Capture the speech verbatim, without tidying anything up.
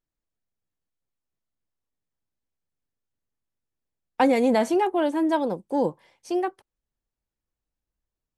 아니, 아니, 나 싱가포르에 산 적은 없고, 싱가포르